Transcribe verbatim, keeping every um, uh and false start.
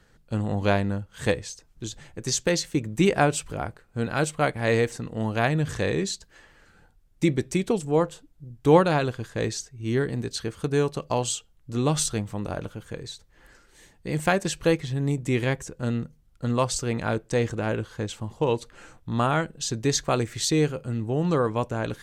een onreine geest. Dus het is specifiek die uitspraak. Hun uitspraak, hij heeft een onreine geest, die betiteld wordt door de Heilige Geest hier in dit schriftgedeelte als de lastering van de Heilige Geest. In feite spreken ze niet direct een, een lastering uit tegen de Heilige Geest van God, maar ze diskwalificeren een wonder wat de Heilige